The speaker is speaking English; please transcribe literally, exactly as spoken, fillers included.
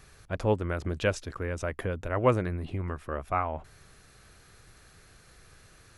I told him as majestically as I could that I wasn't in the humor for a foul.